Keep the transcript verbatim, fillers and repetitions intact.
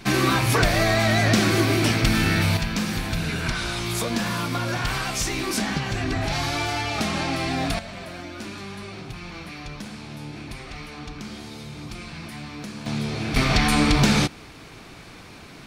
my friend. For now my life seems at an end.